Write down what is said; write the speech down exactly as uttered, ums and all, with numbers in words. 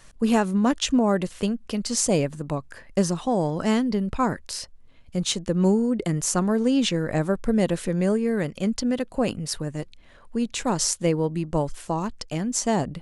We have much more to think and to say of the book, as a whole and in parts, and should the mood and summer leisure ever permit a familiar and intimate acquaintance with it, we trust they will be both thought and said.